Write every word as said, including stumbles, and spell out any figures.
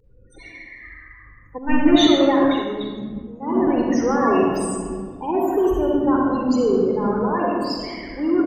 My initial reaction, memory drives everything that we do in our lives. We will